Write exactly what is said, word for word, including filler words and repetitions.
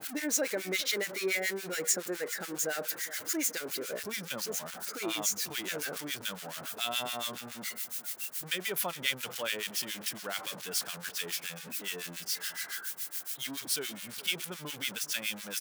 there's like a mission at the end, like something that comes up, please don't do it. Please no Just, more. Please. Um, please, no, no. please no more. Um, maybe a fun game to play to, to wrap up this conversation is, you. so you keep the movie the same as